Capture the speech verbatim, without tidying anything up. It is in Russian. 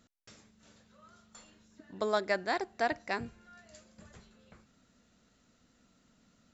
благодар таркан